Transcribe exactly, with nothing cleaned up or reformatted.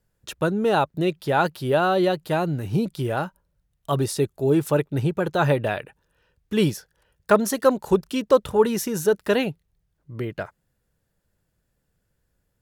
बचपन में आपने क्या किया या क्या नहीं किया, अब इससे कोई फ़र्क नहीं पड़ता है, डैड। प्लीज़ कम से कम खुद की तो थोड़ी सी इज़्ज़त करें। बेटा